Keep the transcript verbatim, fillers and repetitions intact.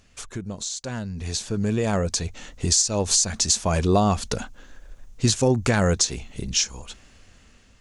could not stand his familiarity, his self-satisfied laughter, his vulgarity, in short.